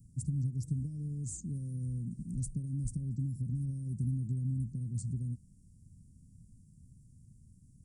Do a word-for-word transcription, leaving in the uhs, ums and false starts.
estamos acostumbrados, eh, esperando hasta la última jornada y teniendo que ir a Múnich para clasificar.